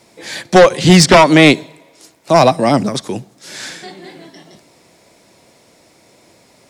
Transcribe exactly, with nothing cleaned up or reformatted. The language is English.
But he's got me. Oh, that rhymed. That was cool.